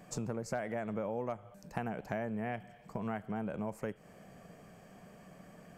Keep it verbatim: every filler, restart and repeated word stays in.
until I started getting a bit older. ten out of ten, yeah, couldn't recommend it enough. Like.